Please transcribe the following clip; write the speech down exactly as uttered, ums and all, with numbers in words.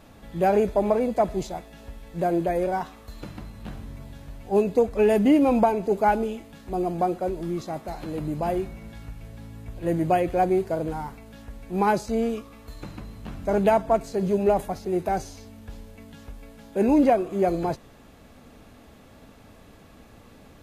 dari pemerintah pusat dan daerah untuk lebih membantu kami mengembangkan wisata lebih baik, lebih baik lagi karena masih terdapat sejumlah fasilitas penunjang yang masih